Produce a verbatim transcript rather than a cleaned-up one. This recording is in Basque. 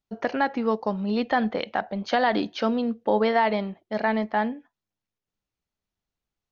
alternatiboko militante eta pentsalari Txomin Povedaren erranetan,